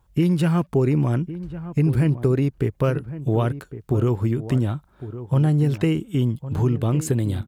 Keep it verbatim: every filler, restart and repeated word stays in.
ᱤᱧ ᱡᱟᱦᱟᱸ ᱯᱚᱨᱤᱢᱟᱱ ᱤᱱᱵᱷᱮᱱᱴᱚᱨᱤ ᱯᱮᱯᱟᱨ ᱳᱣᱟᱨᱠ ᱯᱩᱨᱟᱹᱣ ᱦᱩᱭᱩᱜ ᱛᱤᱧᱟᱹ ᱚᱱᱟ ᱧᱮᱞᱛᱮ ᱤᱧ ᱵᱷᱩᱞ ᱵᱟᱝ ᱥᱟᱱᱟᱧᱟ ᱾